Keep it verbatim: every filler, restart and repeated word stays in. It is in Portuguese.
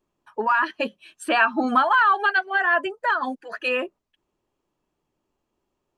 Uai, você arruma lá uma namorada então, porque